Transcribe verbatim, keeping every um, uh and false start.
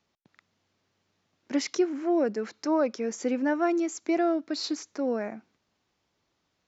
прыжки в воду в токио соревнования с первого по шестое